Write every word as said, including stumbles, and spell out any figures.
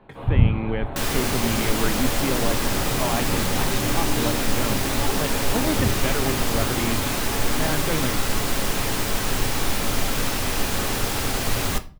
thing with social media where you feel like, oh, I can, I can talk to let it go. Like, I think it's better with celebrities. Yeah, I'm saying like,